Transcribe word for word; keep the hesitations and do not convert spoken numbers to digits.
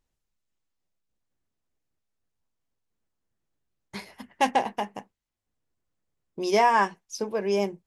Mirá, súper bien.